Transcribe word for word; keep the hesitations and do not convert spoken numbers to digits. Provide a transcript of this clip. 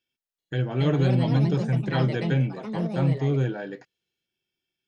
El valor del momento central depende, por tanto, de la elección.